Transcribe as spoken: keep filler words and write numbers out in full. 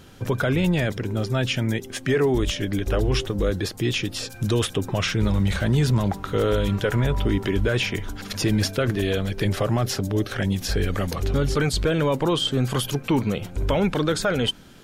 Поколения предназначены в первую очередь для того, чтобы обеспечить доступ машинам и механизмам к интернету и передаче их в те места, где эта информация будет храниться и обрабатываться. Но это принципиальный вопрос инфраструктурный. По-моему, парадоксальный.